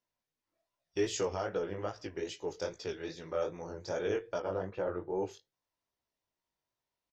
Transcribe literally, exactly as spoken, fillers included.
یه شوهر داریم وقتی بهش گفتن تلویزیون برات مهمتره بغلم کرد و گفت